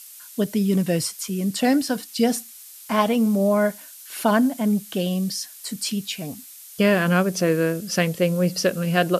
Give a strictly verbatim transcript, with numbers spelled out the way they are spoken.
with the university in terms of just adding more fun and games to teaching. Yeah, and I would say the same thing. We've certainly had